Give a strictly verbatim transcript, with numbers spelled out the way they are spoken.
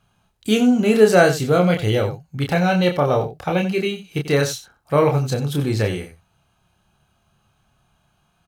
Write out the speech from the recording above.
इं नैरोजा जिबा मायथाइयाव बिथाङा नेपालाव फालांगिरि हितेश रल्हनजों जुलि जायो।